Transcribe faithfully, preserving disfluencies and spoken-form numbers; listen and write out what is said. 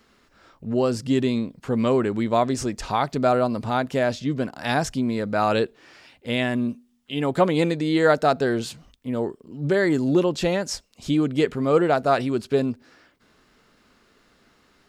was getting promoted. We've obviously talked about it on the podcast. You've been asking me about it. And, you know, coming into the year, I thought there's, you know, very little chance he would get promoted. I thought he would spend